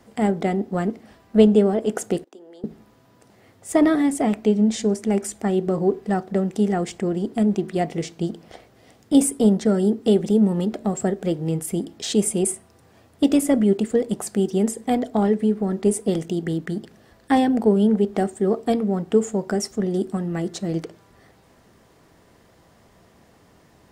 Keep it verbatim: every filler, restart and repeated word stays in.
I've done one when they were expecting me. Sana has acted in shows like Spy Bahu, Lockdown Ki Love Story and Divya Drishti. Is enjoying every moment of her pregnancy. She says, "It is a beautiful experience and all we want is healthy baby. I am going with the flow and want to focus fully on my child."